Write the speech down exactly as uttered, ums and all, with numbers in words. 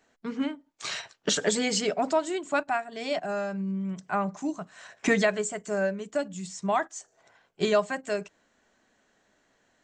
Mmh mh. Je j'ai j'ai entendu une fois parler, hem, à un cours qu'il y avait cette, heu, méthode du SMART et en fait, heu